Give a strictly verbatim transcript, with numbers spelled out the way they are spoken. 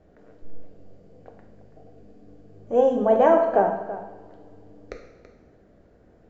Эй, малявка!